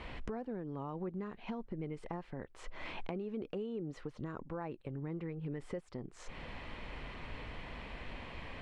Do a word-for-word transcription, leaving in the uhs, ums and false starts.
brother-in-law would not help him in his efforts, and even Ames was not bright in rendering him assistance.